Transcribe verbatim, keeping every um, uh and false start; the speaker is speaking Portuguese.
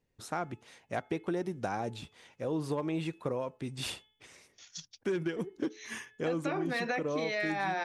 sabe? É a peculiaridade. É os homens de cropped. Entendeu? É Eu os tô homens de vendo aqui cropped. a,